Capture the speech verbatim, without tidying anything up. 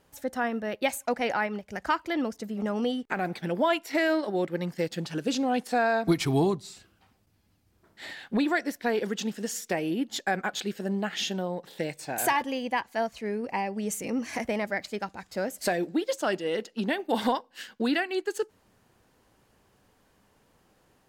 for time, but yes, okay, I'm Nicola Coughlan, most of you know me. And I'm Camilla Whitehill, award-winning theatre and television writer. Which awards? We wrote this play originally for the stage, um, actually for the National Theatre. Sadly, that fell through, uh, we assume. They never actually got back to us. So we decided, you know what? We don't need the support.